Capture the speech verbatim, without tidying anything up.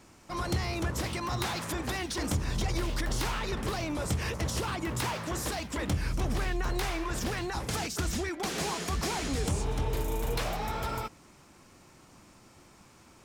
My name and taking my life in vengeance. Yeah, you could try and blame us and try and take what's sacred, but we're not nameless, we're not faceless. We were born for greatness.